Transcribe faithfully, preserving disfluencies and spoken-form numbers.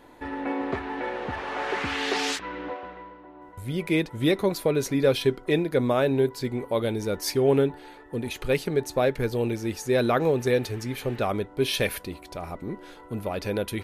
Wie geht wirkungsvolles Leadership in gemeinnützigen Organisationen? Und ich spreche mit zwei Personen, die sich sehr lange und sehr intensiv schon damit beschäftigt haben und weiterhin natürlich